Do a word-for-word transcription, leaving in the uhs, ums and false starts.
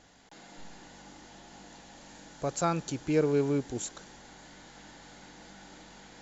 пацанки первый выпуск